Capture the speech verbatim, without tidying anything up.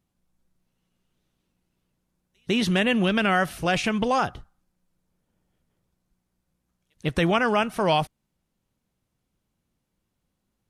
These men and women are flesh and blood. If they want to run for office,